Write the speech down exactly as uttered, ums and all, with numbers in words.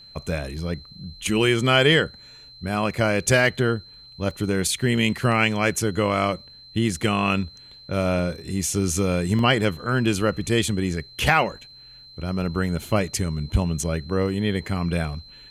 about that. He's like, Julia's not here. Malachi attacked her, left her there screaming, crying, lights go out. He's gone. Uh, he says uh, he might have earned his reputation, but he's a coward. But I'm going to bring the fight to him. And Pillman's like, bro, you need to calm down.